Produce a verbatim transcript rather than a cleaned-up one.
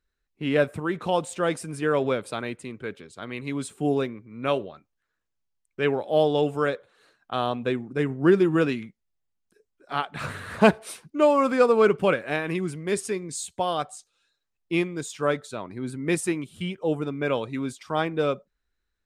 He had three called strikes and zero whiffs on eighteen pitches. I mean, he was fooling no one. They were all over it. Um, they they really, really, uh, no the other way to put it. And he was missing spots in the strike zone. He was missing heat over the middle. He was trying to